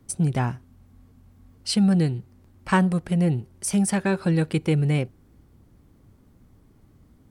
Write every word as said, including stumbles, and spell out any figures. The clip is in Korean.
했습니다. 신문은 반부패는 생사가 걸렸기 때문에